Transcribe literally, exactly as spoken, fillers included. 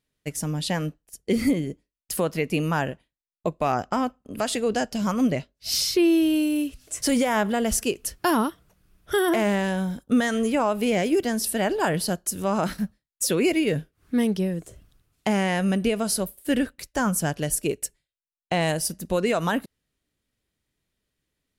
liksom har känt i två, tre timmar och bara, ja, ah, varsågoda, ta hand om det. Shit. Så jävla läskigt. Ja. eh, men ja, vi är ju dens föräldrar, så att vad, så är det ju. Men gud. Eh, men det var så fruktansvärt läskigt. Eh, så att både jag och Mark